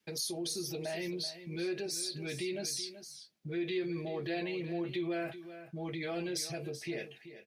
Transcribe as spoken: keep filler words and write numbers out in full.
and sources, the names Murdus, Murdinus, Murdium, Mordani, Mordua, Mordionis have appeared.